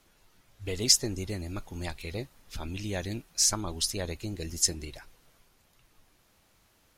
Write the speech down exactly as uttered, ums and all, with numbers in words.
Bereizten diren emakumeak ere familiaren zama guztiarekin gelditzen dira.